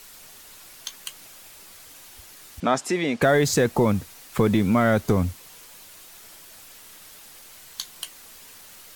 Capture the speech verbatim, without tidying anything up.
Na Steven carry second for the marathon.